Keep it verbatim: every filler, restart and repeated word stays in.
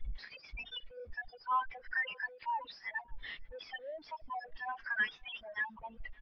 Siis vaatab kõrgelt valusele, mis on ilmselt mõjutanud ka naiste hinnanguid.